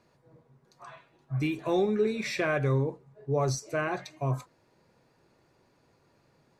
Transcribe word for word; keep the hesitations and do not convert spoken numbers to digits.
The only shadow was that of